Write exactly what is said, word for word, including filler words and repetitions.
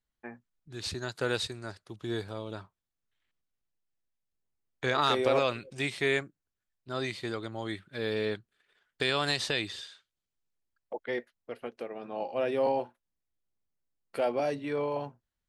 Eh, De lleno estar haciendo una estupidez ahora. Eh, ok, ah, o- perdón, dije, no dije lo que moví. Eh, peón E seis. ok, perfecto, hermano. Ahora yo, caballo.